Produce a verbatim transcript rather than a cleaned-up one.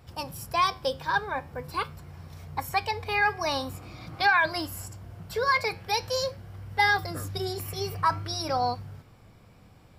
Instead, they cover and protect a second pair of wings. There are at least two hundred fifty thousand species of beetle.